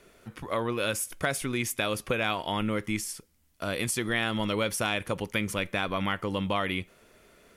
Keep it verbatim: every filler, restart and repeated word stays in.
a, a press release that was put out on Northeast uh, Instagram, on their website, a couple things like that by Marco Lombardi.